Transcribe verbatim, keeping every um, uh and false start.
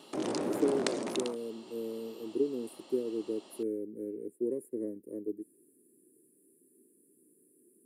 Zodat uh, uh, een bron ons vertelde dat uh, er voorafgaand aan dat